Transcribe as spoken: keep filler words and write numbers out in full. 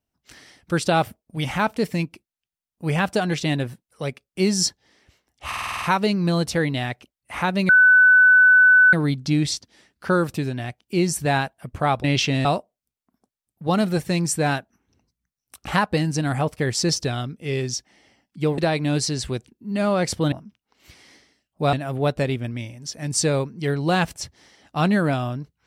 First off, we have to think, we have to understand of like, is having military neck, having a reduced curve through the neck, is that a problem? Well, one of the things that happens in our healthcare system is you'll diagnose with no explanation well, of what that even means. And so you're left on your own